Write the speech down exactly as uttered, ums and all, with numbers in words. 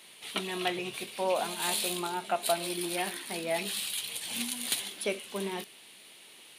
Pinamalingki po ang ating mga kapamilya. Ayan. Check po natin.